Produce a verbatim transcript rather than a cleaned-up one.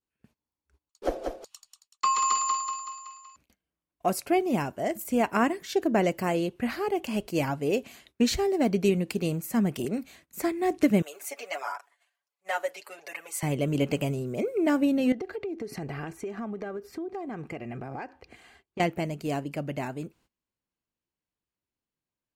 ඔස්ට්‍රේලියාව සිය ආරක්ෂක බලකායේ ප්‍රහාරක හැකියාවේ විශාල වැඩිදියුණු කිරීම සමගින් සන්නද්ධ වෙමින් සිටිනවා. නව දිගුදුර මිසයිල මිලට ගැනීමෙන් නවීන යුද්ධ කටයුතු සඳහා සිය හමුදාව සූදානම් කරන බවත් යල්පැනගියා විගබඩාවෙන්